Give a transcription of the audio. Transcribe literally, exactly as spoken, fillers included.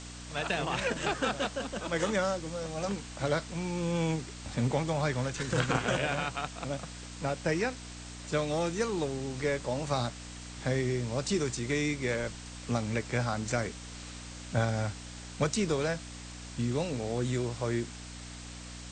唔係真係話，唔係咁樣咁啊！我諗係啦，嗯，用廣東可以講得清楚啲。係啊，係咪？嗱，第一就我一路嘅講法係我知道自己嘅能力嘅限制。誒、呃，我知道咧，如果我要去